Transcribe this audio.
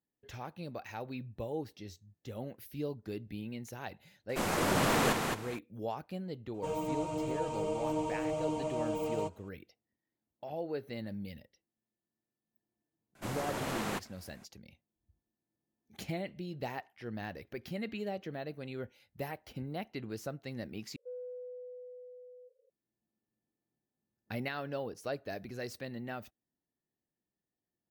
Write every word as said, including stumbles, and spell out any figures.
talking about how we both just don't feel good being inside. Like, I feel great, walk in the door, feel terrible, walk back out the door and feel great. All within a minute. Logically makes no sense to me. Can't be that dramatic. But can it be that dramatic when you were that connected with something that makes you... I now know it's like that because I spend enough